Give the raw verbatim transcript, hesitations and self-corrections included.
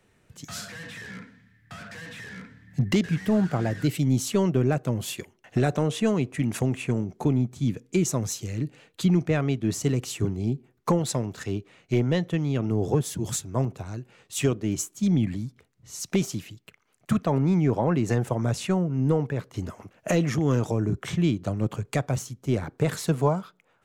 Débutons par la définition de l'attention. L'attention est une fonction cognitive essentielle qui nous permet de sélectionner, concentrer et maintenir nos ressources mentales sur des stimuli spécifiques, tout en ignorant les informations non pertinentes. Elle joue un rôle clé dans notre capacité à percevoir,